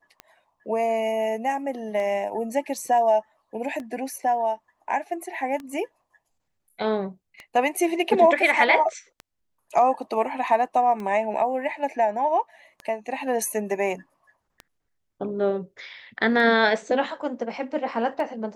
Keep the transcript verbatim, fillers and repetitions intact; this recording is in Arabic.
ونعمل ونذاكر سوا ونروح الدروس سوا. عارفة انت الحاجات دي؟ اه. طب انت في ليكي كنت بتروحي مواقف حلوة؟ رحلات؟ اه، كنت بروح رحلات طبعا معاهم. اول رحلة طلعناها كانت رحلة للسندباد. الله. انا الصراحه كنت بحب الرحلات بتاعت المدرسه